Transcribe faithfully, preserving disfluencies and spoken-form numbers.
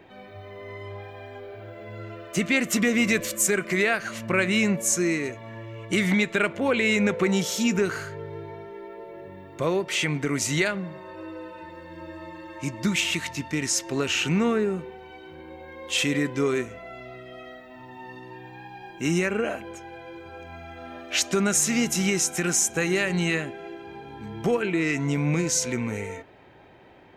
Теперь тебя видят в церквях, в провинции и в метрополии на панихидах, по общим друзьям, идущих теперь сплошною чередой. И я рад, что на свете есть расстояния более немыслимые,